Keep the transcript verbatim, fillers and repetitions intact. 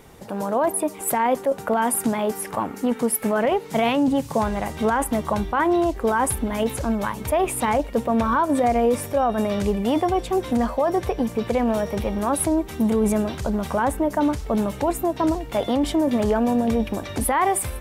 році сайту Classmates точка ком, яку створив Ренді Конрад, власник компанії Classmates Online. Цей сайт допомагав зареєстрованим відвідувачам знаходити і підтримувати відносини з друзями, однокласниками, однокурсниками та іншими знайомими людьми. Зараз